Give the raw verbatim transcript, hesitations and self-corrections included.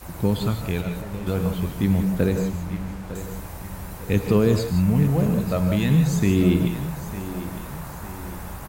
cosas que él ha tenido en los últimos tres. Esto es muy bueno también si